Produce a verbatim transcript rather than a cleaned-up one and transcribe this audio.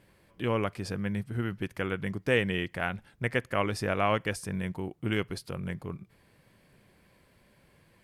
joillakin se meni hyvin pitkälle niin kuin teini-ikään. Ne, ketkä oli siellä oikeasti niin kuin yliopiston niin kuin